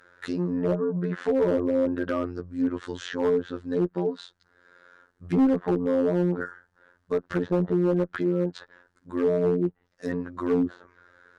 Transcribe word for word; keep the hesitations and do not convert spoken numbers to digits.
King never before landed on the beautiful shores of Naples. Beautiful no longer, but presenting an appearance gray and gruesome.